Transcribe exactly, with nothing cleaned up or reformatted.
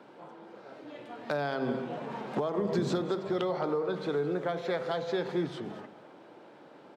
waa runtii soo dadkii hore waxaa la odhan jiray ninkaa sheekhaa sheekhiisu